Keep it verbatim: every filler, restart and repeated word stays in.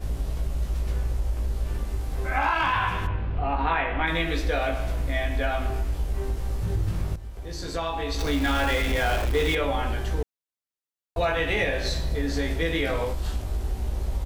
Uh, hi, my name is Doug, and um, this is obviously not a uh, video on the tour. What it is, is a video